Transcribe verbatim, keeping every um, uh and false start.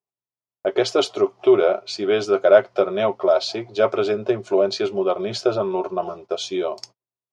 Aquesta estructura, si bé és de caràcter neoclàssic, ja presenta influències modernistes en l'ornamentació.